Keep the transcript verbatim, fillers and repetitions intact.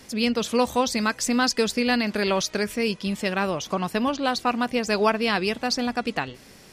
Vientos flojos y máximas que oscilan entre los trece y quince grados. Conocemos las farmacias de guardia abiertas en la capital.